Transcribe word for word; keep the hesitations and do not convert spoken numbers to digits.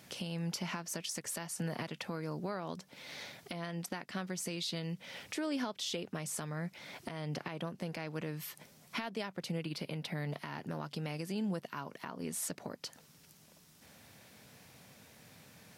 came to have such success in the editorial world. And that conversation truly helped shape my summer, and I don't think I would have had the opportunity to intern at Milwaukee Magazine without Allie's support.